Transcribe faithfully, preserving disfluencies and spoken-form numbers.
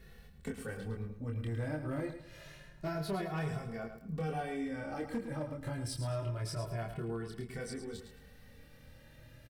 good friends wouldn't wouldn't do that, right? Uh, so I, I hung up, but I uh, I couldn't help but kind of smile to myself afterwards, because it was